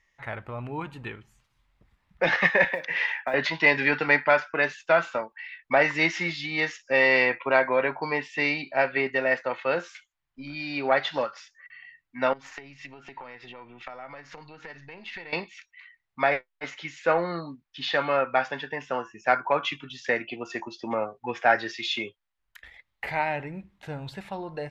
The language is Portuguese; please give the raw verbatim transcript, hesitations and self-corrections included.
Cara, pelo amor de Deus. Aí eu te entendo, viu? Eu também passo por essa situação. Mas esses dias, é, por agora, eu comecei a ver The Last of Us e White Lotus. Não sei se você conhece, já ouviu falar, mas são duas séries bem diferentes, mas que são, que chama bastante atenção, assim, sabe? Qual tipo de série que você costuma gostar de assistir? Cara, então, você falou